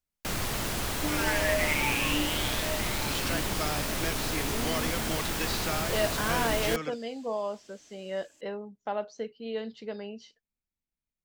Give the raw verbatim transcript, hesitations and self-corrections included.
Eu, ah, eu também gosto, assim, eu, eu falo pra você que antigamente